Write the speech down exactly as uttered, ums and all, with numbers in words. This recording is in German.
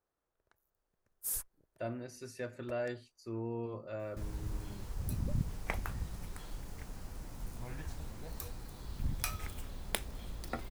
Dann ist es ja vielleicht so, ähm...